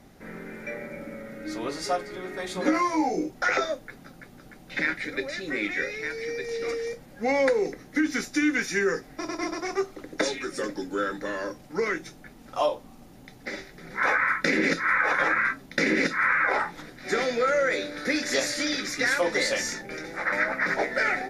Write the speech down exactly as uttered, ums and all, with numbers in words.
So what does this have to do with facial hair? No! Capture the teenager. Capture the teenager. Whoa! Mister Steve is here! Oh, it's Uncle Grandpa. Right. Oh. Don't worry. Pizza yes, Steve's got this.